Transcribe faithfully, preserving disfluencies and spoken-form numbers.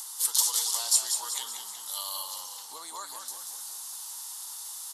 for a couple days last week working. Uh, Where were you working?